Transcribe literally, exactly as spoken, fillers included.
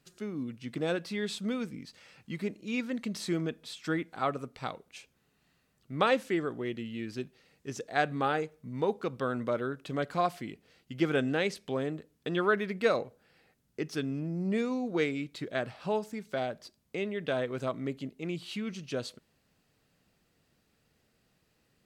food. You can add it to your smoothies. You can even consume it straight out of the pouch. My favorite way to use it is add my mocha burn butter to my coffee. You give it a nice blend and you're ready to go. It's a new way to add healthy fats in your diet without making any huge adjustments.